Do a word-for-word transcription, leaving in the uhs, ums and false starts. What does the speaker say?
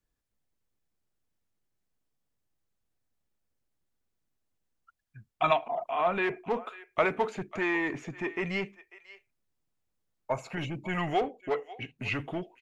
Alors, à l'époque, à l'époque, c'était, c'était ailier. Parce que j'étais nouveau, ouais, je, je cours.